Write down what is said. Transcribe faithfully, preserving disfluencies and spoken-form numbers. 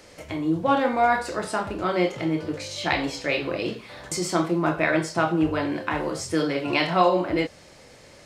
any watermarks or something on it, and it looks shiny straight away. This is something my parents taught me when I was still living at home, and it